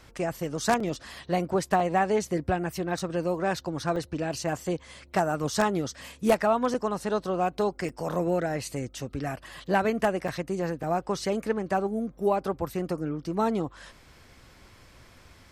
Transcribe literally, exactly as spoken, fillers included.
que hace dos años. La encuesta de edades del Plan Nacional sobre Drogas, como sabes, Pilar, se hace cada dos años. Y acabamos de conocer otro dato que corrobora este hecho, Pilar. La venta de cajetillas de tabaco se ha incrementado un cuatro por ciento en el último año.